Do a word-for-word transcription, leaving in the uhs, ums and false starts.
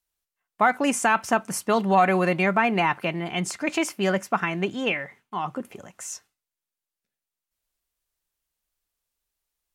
Barkley sops up the spilled water with a nearby napkin and scritches Felix behind the ear. Aw, good Felix.